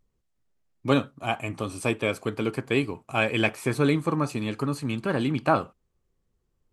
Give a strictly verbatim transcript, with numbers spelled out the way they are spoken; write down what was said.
Bueno, ah, entonces ahí te das cuenta de lo que te digo. Ah, el acceso a la información y al conocimiento era limitado.